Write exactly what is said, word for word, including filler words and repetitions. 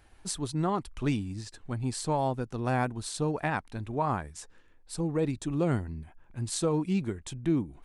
Thomas was not pleased when he saw that the lad was so apt and wise, so ready to learn, and so eager to do.